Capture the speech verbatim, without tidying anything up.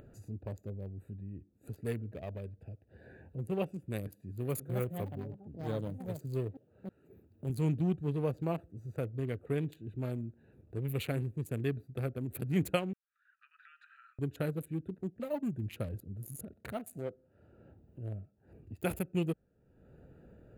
dass es ein Pastor war, wofür die fürs Label gearbeitet hat. Und sowas ist nasty, sowas gehört verboten. Ja, Mann, das ist so. Und so ein Dude, wo sowas macht, das ist halt mega cringe. Ich meine, der wird wahrscheinlich nicht seinen Lebensunterhalt damit verdient haben. Aber den Scheiß auf YouTube und glauben den Scheiß. Und das ist halt krass. Ja. Ja. Ich dachte halt nur, dass